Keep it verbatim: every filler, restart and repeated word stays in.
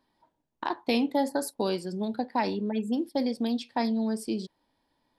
Atenta a essas coisas, nunca caí, mas infelizmente caí em um esses